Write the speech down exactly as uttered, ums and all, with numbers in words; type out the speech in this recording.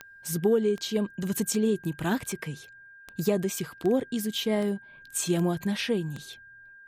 С более чем двадцатилетней практикой я до сих пор изучаю тему отношений.